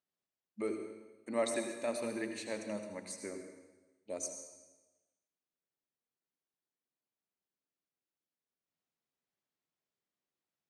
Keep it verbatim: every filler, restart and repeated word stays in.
Bö üniversite bittikten sonra direkt iş hayatına atılmak istiyorum biraz.